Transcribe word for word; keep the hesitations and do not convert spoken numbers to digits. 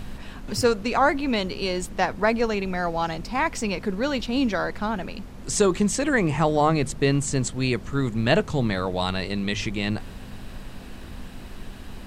So the argument is that regulating marijuana and taxing it could really change our economy. So considering how long it's been since we approved medical marijuana in Michigan,